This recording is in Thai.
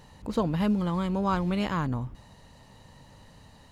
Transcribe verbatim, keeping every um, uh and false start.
กูส่งไปให้มึงแล้วไงเมื่อวานมึงไม่ได้อ่านหรอ